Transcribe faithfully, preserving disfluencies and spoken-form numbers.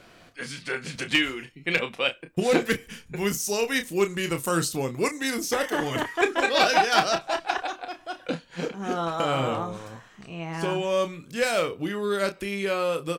this is the, this is the dude, you know, but... Wouldn't be, with Slow Beef, wouldn't be the first one. Wouldn't be the second one. yeah. Oh, uh, yeah. So, um, yeah, we were at the, uh, the,